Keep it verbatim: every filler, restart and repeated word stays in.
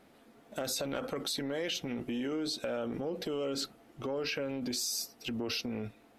As an approximation, we use a multiverse Gaussian distribution.